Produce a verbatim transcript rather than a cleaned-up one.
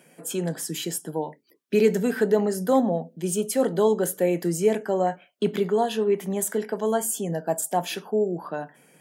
их существо. Перед выходом из дому визитер долго стоит у зеркала и приглаживает несколько волосинок, отставших у уха.